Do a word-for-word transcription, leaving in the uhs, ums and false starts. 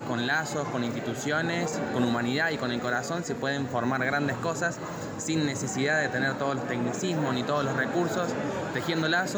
Con lazos, con instituciones, con humanidad y con el corazón se pueden formar grandes cosas sin necesidad de tener todos los tecnicismos ni todos los recursos, tejiendo lazos.